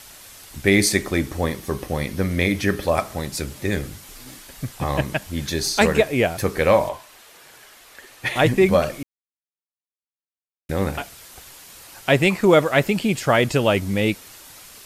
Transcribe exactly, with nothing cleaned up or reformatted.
basically point for point the major plot points of Dune. Um, he just sort get, of yeah. took it all. I think. But, you know that. I, I think whoever. I think he tried to like make